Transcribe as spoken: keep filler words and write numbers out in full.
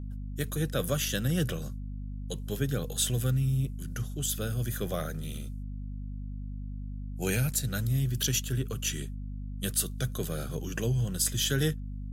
jakože ta vaše nejedl, odpověděl oslovený v duchu svého vychování. Vojáci na něj vytřeštili oči. Něco takového už dlouho neslyšeli